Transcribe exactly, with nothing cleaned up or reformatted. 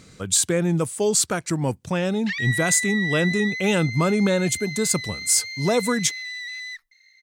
spanning the full spectrum of planning, investing, lending, and money management disciplines. Leverage